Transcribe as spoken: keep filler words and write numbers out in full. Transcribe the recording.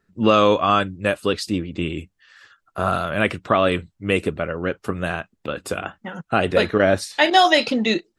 low on Netflix D V D. Uh, and I could probably make a better rip from that, but uh, yeah. I digress. Like, I know they can do